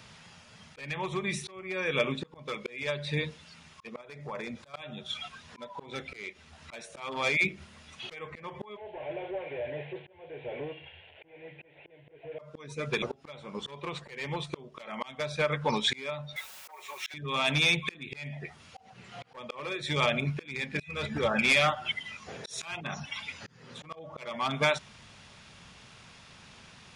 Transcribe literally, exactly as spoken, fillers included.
Tenemos una historia de la lucha contra el V I H de más de cuarenta años, una cosa que ha estado ahí, pero que no podemos bajar la guardia en estos temas de salud. Tienen que siempre ser apuestas de largo plazo. Nosotros queremos que Bucaramanga sea reconocida por su ciudadanía inteligente. Cuando hablo de ciudadanía inteligente, es una ciudadanía sana, es una Bucaramanga